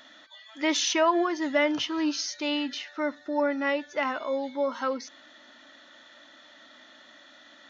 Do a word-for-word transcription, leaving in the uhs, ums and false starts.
The show was eventually staged for four nights at Oval House.